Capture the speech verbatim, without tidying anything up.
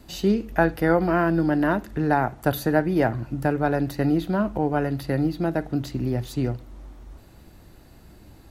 Així, el que hom ha anomenat la «tercera via» del valencianisme o valencianisme de conciliació.